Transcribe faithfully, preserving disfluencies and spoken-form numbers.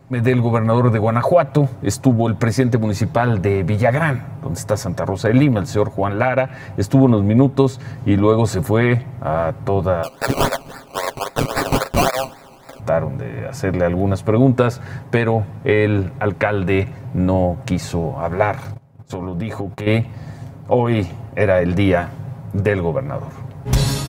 del gobernador de Guanajuato, estuvo el presidente municipal de Villagrán, donde está Santa Rosa de Lima, el señor Juan Lara, estuvo unos minutos y luego se fue a toda... Trataron de hacerle algunas preguntas, pero el alcalde no quiso hablar, solo dijo que hoy era el día del gobernador.